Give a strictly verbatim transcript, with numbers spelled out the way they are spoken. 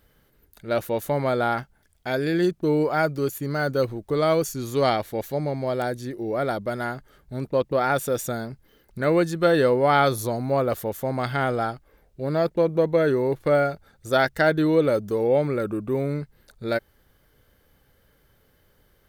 Le fɔfɔme la, alilikpowo ado si made ʋukulawo si zɔa fɔfɔmemɔ la dzi o elabena ŋukpɔkpɔ asesẽ. Ne wodzi be yewoazɔ mɔ le fɔfɔme hã la, wonekpɔ gbɔ be yewoƒe zãkaɖiwo le dɔ wɔm le ɖoɖo ŋu le